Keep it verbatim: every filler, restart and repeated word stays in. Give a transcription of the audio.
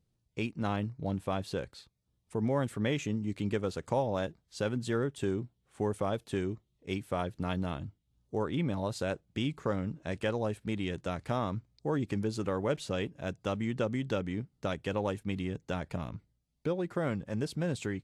eight nine one five six. For more information, you can give us a call at seven zero two, four five two, eight five nine nine or email us at b crone at get a life media dot com, or you can visit our website at w w w dot get a life media dot com. Billy Crone and this ministry